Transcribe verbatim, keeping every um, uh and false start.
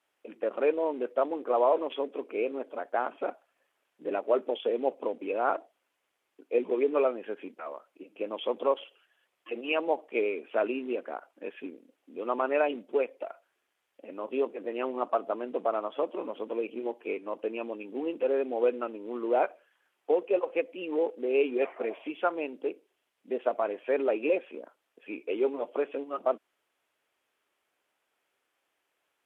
el terreno donde estamos enclavados nosotros, que es nuestra casa, de la cual poseemos propiedad, el gobierno la necesitaba y que nosotros teníamos que salir de acá, es decir, de una manera impuesta. Eh, nos dijo que tenían un apartamento para nosotros, nosotros le dijimos que no teníamos ningún interés de movernos a ningún lugar, porque el objetivo de ellos es precisamente desaparecer la iglesia. Es decir, ellos me ofrecen un apartamento